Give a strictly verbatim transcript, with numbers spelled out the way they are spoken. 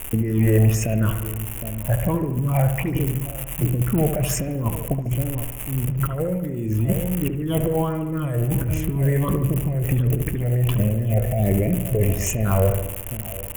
emisana katolo mwake okutuuka ssaawa kkumi kawungeezi obuyaga w'amaanyi kasuubirwa okukwatira ku kilomita mukaaga buli ssaawa